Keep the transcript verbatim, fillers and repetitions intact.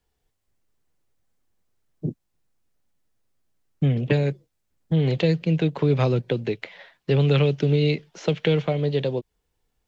হম এটা হম এটা কিন্তু খুবই ভালো একটা উদ্যোগ। যেমন ধরো তুমি সফটওয়্যার ফার্মে যেটা বল